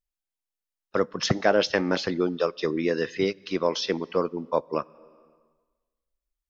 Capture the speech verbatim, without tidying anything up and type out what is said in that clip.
Però potser encara estem massa lluny del que hauria de fer qui vol ser motor d'un poble.